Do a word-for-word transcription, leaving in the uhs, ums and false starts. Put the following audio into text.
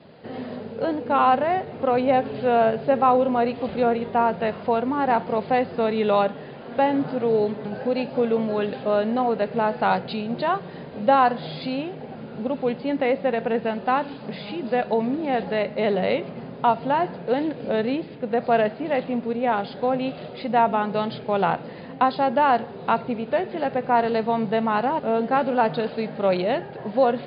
În care proiect se va urmări cu prioritate formarea profesorilor pentru curiculumul nou de clasa a cincea, dar și grupul țintă este reprezentat și de o mie de elevi aflați în risc de părăsire timpurie a școlii și de abandon școlar. Așadar, activitățile pe care le vom demara în cadrul acestui proiect vor